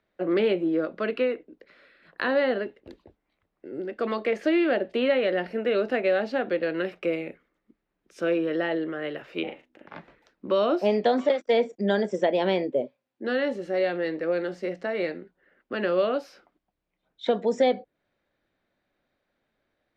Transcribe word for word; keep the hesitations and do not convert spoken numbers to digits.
medio, porque, a ver, como que soy divertida y a la gente le gusta que vaya, pero no es que soy el alma de la fiesta. ¿Vos? Entonces es no necesariamente. No necesariamente, bueno, sí, está bien. Bueno, ¿vos? Yo puse